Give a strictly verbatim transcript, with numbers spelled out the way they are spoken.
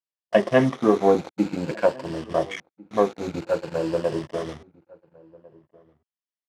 I tend to avoid speaking to customers much, mostly because of my limited German.